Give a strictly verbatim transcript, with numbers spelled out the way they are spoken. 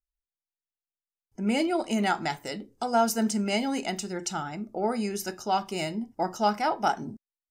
The manual in-out method allows them to manually enter their time or use the clock in or clock out button.